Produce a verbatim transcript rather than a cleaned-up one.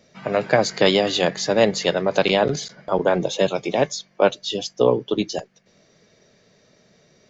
En el cas que hi haja excedència de materials, hauran de ser retirats per gestor autoritzat.